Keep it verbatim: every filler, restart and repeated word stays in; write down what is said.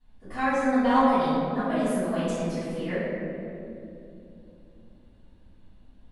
The car's on the balcony. Nobody's in the way to interfere.